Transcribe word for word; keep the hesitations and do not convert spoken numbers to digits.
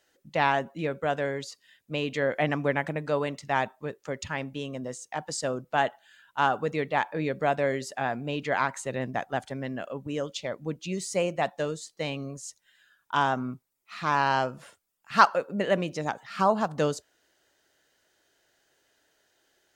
dad, your brother's major, and we're not going to go into that with, for time being in this episode, but uh, with your dad or your brother's uh, major accident that left him in a wheelchair, would you say that those things um, have, how, let me just ask, how have those